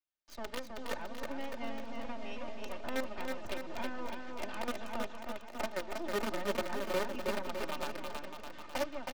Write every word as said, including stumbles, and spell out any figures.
So this dude, I was looking at him, and I made him, he's like, oh, I'm going to take you out. And I was just like, okay, this dude is really good. I love you, but I'm going to take my life. Oh, yeah.